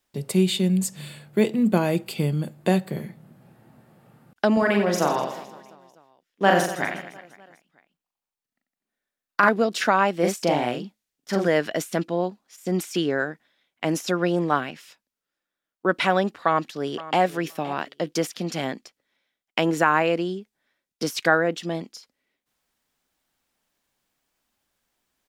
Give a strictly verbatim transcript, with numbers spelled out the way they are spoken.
Meditations written by Kim Becker. A morning resolve. Let us pray. I will try this day to live a simple, sincere, and serene life, repelling promptly every thought of discontent, anxiety, discouragement,